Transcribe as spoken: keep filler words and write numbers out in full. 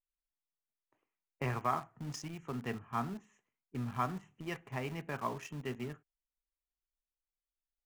Erwarten Sie von dem Hanf im Hanfbier keine berauschende Wirkung.